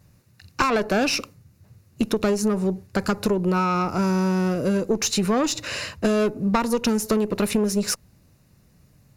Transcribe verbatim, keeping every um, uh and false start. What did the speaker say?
ale też, i tutaj znowu taka trudna e, uczciwość, e, bardzo często nie potrafimy z nich